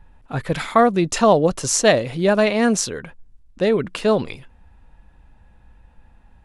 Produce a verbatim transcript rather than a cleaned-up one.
I could hardly tell what to say, yet I answered, "They would kill me."